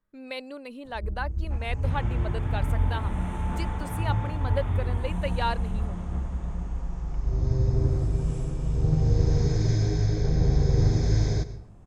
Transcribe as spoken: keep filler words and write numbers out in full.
ਮੈਨੂੰ ਨਹੀਂ ਲੱਗਦਾ ਕਿ ਮੈਂ ਤੁਹਾਡੀ ਮਦਦ ਕਰ ਸਕਦਾ ਹਾਂ ਜੇ ਤੁਸੀਂ ਆਪਣੀ ਮਦਦ ਕਰਨ ਲਈ ਤਿਆਰ ਨਹੀਂ ਹੋ।